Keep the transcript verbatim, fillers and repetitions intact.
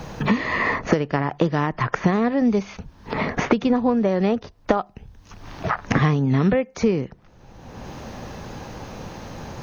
それから絵がたくさんあるんです。素敵な本だよね、きっと。はい、ナンバーツー。